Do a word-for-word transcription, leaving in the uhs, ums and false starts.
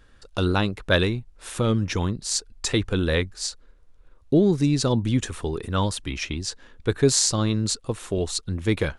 a lank belly, firm joints, taper legs. All these are beautiful in our species because signs of force and vigor.